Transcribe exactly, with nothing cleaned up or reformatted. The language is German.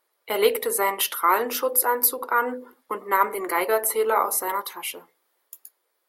Er legte seinen Strahlenschutzanzug an und nahm den Geigerzähler aus seiner Tasche.